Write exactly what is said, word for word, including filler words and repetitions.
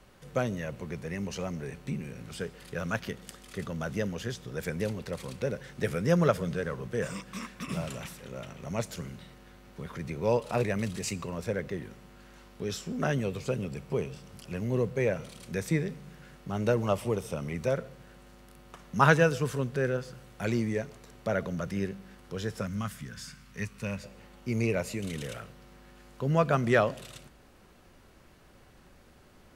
España porque teníamos alambre de espino, no sé, y además que, que combatíamos esto, defendíamos nuestra frontera, defendíamos la frontera europea. La, la, la, la Malmström pues criticó agriamente sin conocer aquello. Pues un año o dos años después, la Unión Europea decide mandar una fuerza militar más allá de sus fronteras a Libia para combatir pues estas mafias, esta inmigración ilegal. ¿Cómo ha cambiado